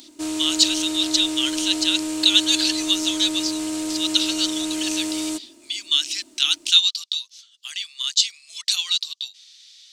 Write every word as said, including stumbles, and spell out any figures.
माझ्या समोरच्या माणसाच्या कानाखाली वाजवण्यापासून स्वतःला रोखण्यासाठी मी माझे दात चावत होतो आणि माझी मूठ आवळत होतो.